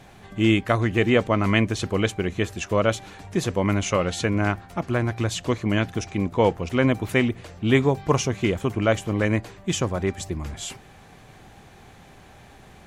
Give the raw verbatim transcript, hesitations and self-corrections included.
Η κακοκαιρία που αναμένεται σε πολλές περιοχές της χώρας τις επόμενες ώρες. Ένα, απλά ένα κλασικό χειμωνιάτικο σκηνικό, όπως λένε, που θέλει λίγο προσοχή. Αυτό τουλάχιστον λένε οι σοβαροί επιστήμονες.